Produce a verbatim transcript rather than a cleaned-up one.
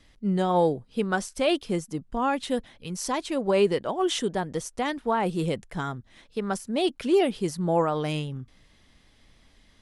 No, he must take his departure in such a way that all should understand why he had come. He must make clear his moral aim.